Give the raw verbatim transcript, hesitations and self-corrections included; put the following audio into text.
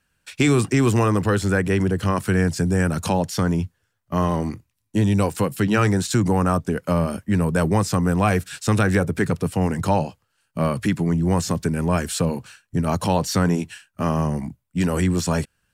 he was he was one of the persons that gave me the confidence. And then I called Sonny. Um, and, you know, for, for youngins, too, going out there, uh, you know, that want something in life, sometimes you have to pick up the phone and call uh, people when you want something in life. So, you know, I called Sonny. Um, you know, he was like,